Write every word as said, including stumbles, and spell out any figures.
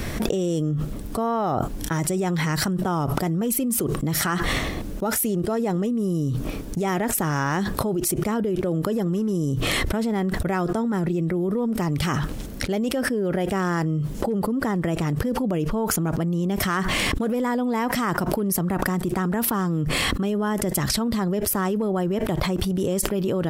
เองก็อาจจะยังหาคำตอบกันไม่สิ้นสุดนะคะวัคซีนก็ยังไม่มียารักษาโควิด สิบเก้า โดยตรงก็ยังไม่มีเพราะฉะนั้นเราต้องมาเรียนรู้ร่วมกันค่ะและนี่ก็คือรายการภูมิคุ้มกันรายการเพื่อผู้บริโภคสำหรับวันนี้นะคะหมดเวลาลงแล้วค่ะขอบคุณสำหรับการติดตามรับฟังไม่ว่าจะจากช่องทางเว็บไซต์ ดับเบิลยู ดับเบิลยู ดับเบิลยู ดอท ไทย พี บี เอส เรดิโอ